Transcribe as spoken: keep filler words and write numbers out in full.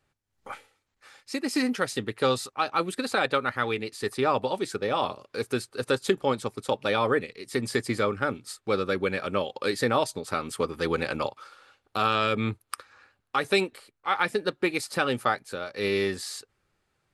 See, this is interesting because I, I was going to say I don't know how in it City are, but obviously they are. If there's if there's two points off the top, they are in it. It's in City's own hands whether they win it or not. It's in Arsenal's hands whether they win it or not. Um, I think I, I think the biggest telling factor is